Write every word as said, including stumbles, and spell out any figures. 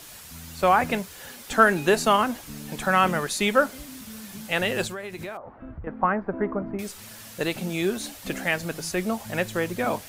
So I can turn this on and turn on my receiver, and it is ready to go. It finds the frequencies that it can use to transmit the signal, and it's ready to go.